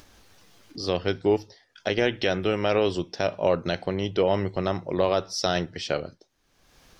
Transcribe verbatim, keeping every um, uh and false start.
زاهد گفت اگر گندم مرا زودتر آرد نکنی دعا میکنم الاغت سنگ بشود.